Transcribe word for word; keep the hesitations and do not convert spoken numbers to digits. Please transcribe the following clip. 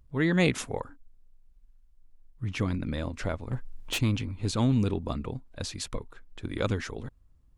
What are you made for?" rejoined the male traveler, changing his own little bundle as he spoke to the other shoulder.